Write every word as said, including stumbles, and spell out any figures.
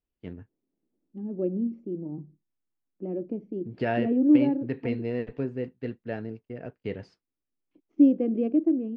¿Quién más? Ah, buenísimo. Claro que sí. Ya Y hay un lugar, depe- hay- depende después del del plan el que adquieras. sí, tendría que también